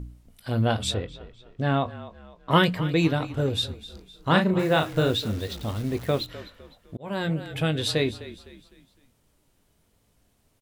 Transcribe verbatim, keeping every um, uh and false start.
And that's it. Now, I can be that person. I can be that person this time, because what I'm trying to say is,